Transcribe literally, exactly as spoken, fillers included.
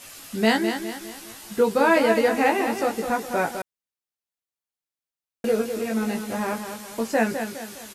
Men då började jag här och sa till pappa upp Lena och Anette här. Och sen